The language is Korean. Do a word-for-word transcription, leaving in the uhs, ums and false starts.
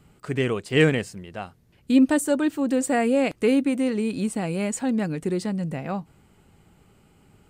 그대로 재현했습니다. 임파서블 푸드사의 데이비드 리 이사의 설명을 들으셨는데요.